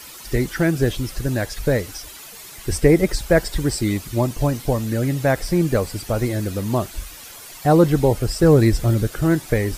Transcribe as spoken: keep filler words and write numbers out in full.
state transitions to the next phase. The state expects to receive one point four million vaccine doses by the end of the month. Eligible facilities under the current phase